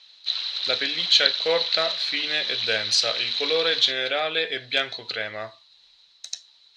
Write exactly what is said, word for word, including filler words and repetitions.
La pelliccia è corta, fine e densa, il colore generale è bianco crema.